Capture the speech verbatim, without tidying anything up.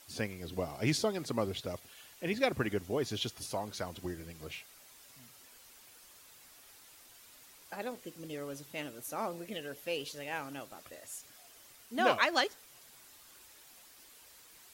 singing as well. He's sung in some other stuff, and he's got a pretty good voice. It's just the song sounds weird in English. I don't think Manira was a fan of the song. Looking at her face, she's like, I don't know about this. No, no. I liked